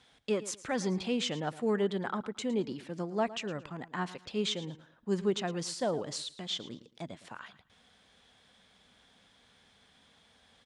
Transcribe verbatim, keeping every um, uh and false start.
Its presentation afforded an opportunity for the lecture upon affectation with which I was so especially edified.